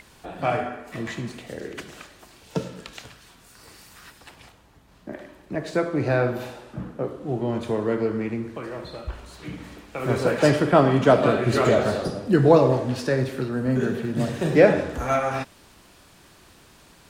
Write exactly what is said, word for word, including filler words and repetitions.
Aye. Motion's carried. All right. Next up, we have, uh, we'll go into our regular meeting. Oh, you're all set. Sweet. No, thanks for coming. You dropped a piece of paper. You're more than welcome to stage for the remainder if you'd like. Yeah. Uh,